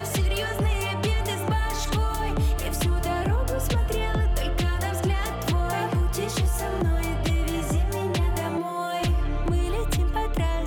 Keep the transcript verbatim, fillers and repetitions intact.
серьезные беды с башкой. Я всю дорогу смотрела только на взгляд твой. Будь еще со мной, довези меня домой. Мы летим по трассе,